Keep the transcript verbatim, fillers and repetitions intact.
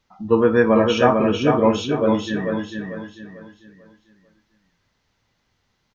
dove aveva lasciato le sue grosse valigie.